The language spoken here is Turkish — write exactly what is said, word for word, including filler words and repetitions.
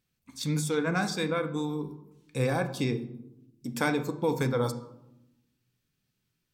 Şimdi söylenen şeyler bu, eğer ki İtalya Futbol Federasyonu